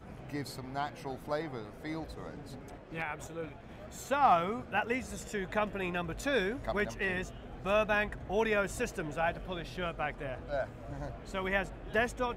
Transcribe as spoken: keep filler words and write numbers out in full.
gives some natural flavour, feel to it. Yeah, absolutely. So that leads us to company number two, company which number two. is Burbank Audio Systems. I had to pull his shirt back there. Yeah. So we have Desktop